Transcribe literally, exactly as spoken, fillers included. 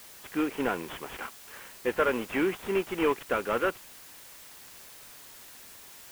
く非難しました。さらにじゅうしちにちに起きたガザ